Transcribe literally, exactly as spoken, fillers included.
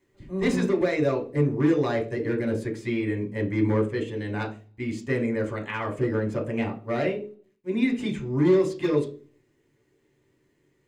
Mm-hmm. This is the way, though, in real life that you're going to succeed and, and be more efficient and not be standing there for an hour figuring something out, right? We need to teach real skills